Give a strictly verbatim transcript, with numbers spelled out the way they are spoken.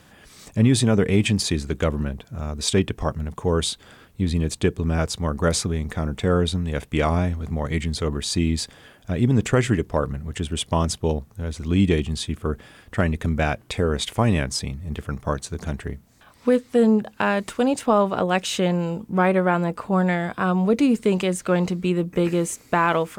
and using other agencies of the government, uh, the State Department, of course, using its diplomats more aggressively in counterterrorism, the F B I with more agents overseas, uh, even the Treasury Department, which is responsible as the lead agency for trying to combat terrorist financing in different parts of the country. With the uh, twenty twelve election right around the corner, um, what do you think is going to be the biggest battle for